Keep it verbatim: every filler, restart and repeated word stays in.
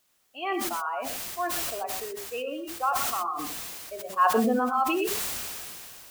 and by horse collectors daily dot com. If it happens in the hobby,